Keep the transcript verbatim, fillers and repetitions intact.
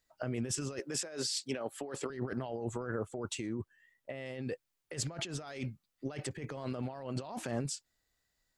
I mean, this is like this has, you know, four three written all over it or four two. And as much as I like to pick on the Marlins offense,